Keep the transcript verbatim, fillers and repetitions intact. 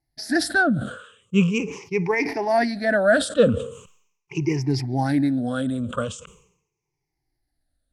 system. You, you break the law, you get arrested. He does this whining, whining, press.